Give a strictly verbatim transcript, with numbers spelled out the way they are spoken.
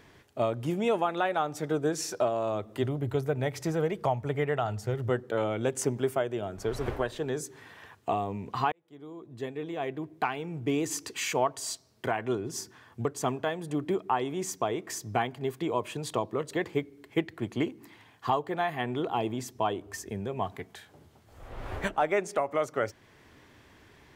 Uh, give me a one-line answer to this, uh, Kiru, because the next is a very complicated answer, but uh, let's simplify the answer. So the question is, um, hi Kiru, generally I do time-based short straddles, but sometimes due to I V spikes, Bank Nifty option stop loss get hit, hit quickly. How can I handle I V spikes in the market? Again, stop loss question.